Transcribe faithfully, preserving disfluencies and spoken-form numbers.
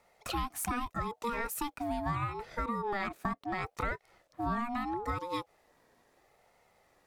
ट्र्याक्सलाई ऐतिहासिक विवरणहरू मार्फत मात्र वर्णन गरिए।